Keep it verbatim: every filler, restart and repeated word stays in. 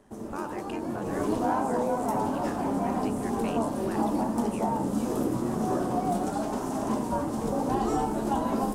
Father, give Mother a flower, said Ina, lifting her face wet with tears.